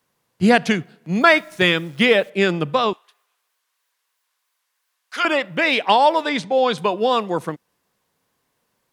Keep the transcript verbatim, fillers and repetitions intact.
He had to make them get in the boat. Could it be all of these boys but one were from